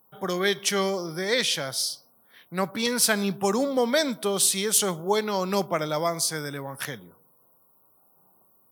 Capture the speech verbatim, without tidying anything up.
provecho de ellas. No piensa ni por un momento si eso es bueno o no para el avance del Evangelio.